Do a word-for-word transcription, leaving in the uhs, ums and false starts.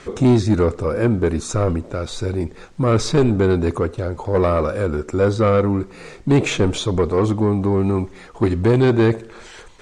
A kézirata emberi számítás szerint már Szent Benedek atyánk halála előtt lezárul, mégsem szabad azt gondolnunk, hogy Benedek